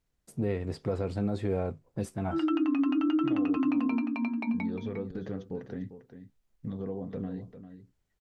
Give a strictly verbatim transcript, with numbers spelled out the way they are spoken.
de desplazarse en la ciudad es tenaz. No, ni dos horas de transporte, no se lo aguanta nadie.